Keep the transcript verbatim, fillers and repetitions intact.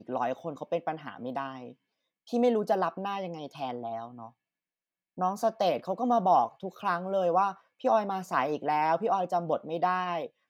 อีกร้อยคนเขาเป็นปัญหาไม่ได้พี่ไม่รู้จะรับหน้ายังไงแทนแล้วเนาะน้องสเตจเขาก็มาบอกทุกครั้งเลยว่าพี่ออยมาสายอีกแล้วพี่ออยจำบทไม่ได้